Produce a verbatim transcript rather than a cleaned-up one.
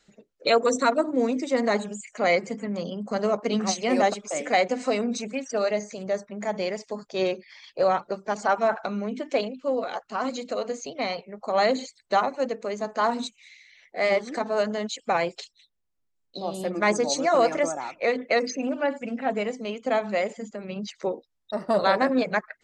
Eu gostava muito de andar de bicicleta também. Quando eu Ai, aprendi a eu andar de também. bicicleta, foi um divisor, assim, das brincadeiras, porque eu, a- eu passava há muito tempo, a tarde toda, assim, né? No colégio, estudava, depois à tarde, eh, Uhum. ficava andando de bike. Nossa, é E, muito mas eu bom, eu tinha também outras, adorava. eu, eu tinha umas brincadeiras meio travessas também, tipo, lá na minha, na